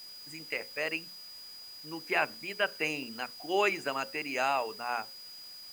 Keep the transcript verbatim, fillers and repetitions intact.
interferem no que a vida tem, na coisa material, na,